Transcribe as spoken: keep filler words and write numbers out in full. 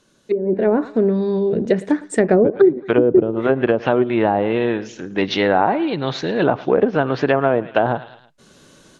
Fui a mi trabajo, no, ya está, se acabó. Pero de pronto tendrías habilidades de Jedi, no sé, de la fuerza, no sería una ventaja.